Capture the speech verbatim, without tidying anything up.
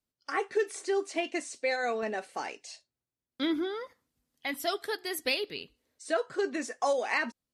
I could still take a sparrow in a fight. Mm-hmm. And so could this baby. So could this... Oh, absolutely.